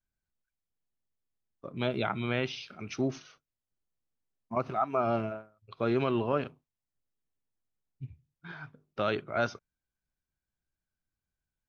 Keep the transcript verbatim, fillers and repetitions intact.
ما يا عم ماشي هنشوف. المعلومات العامة قيمة للغاية. طيب.